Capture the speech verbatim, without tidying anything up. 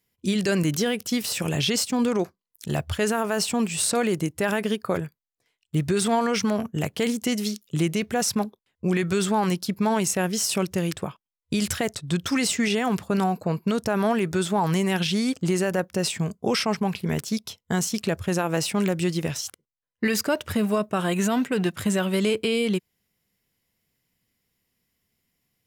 Il donne des directives sur la gestion de l'eau, la préservation du sol et des terres agricoles, les besoins en logement, la qualité de vie, les déplacements ou les besoins en équipement et services sur le territoire. Il traite de tous les sujets en prenant en compte notamment les besoins en énergie, les adaptations au changement climatique ainsi que la préservation de la biodiversité. Le S C O T prévoit par exemple de préserver les haies, les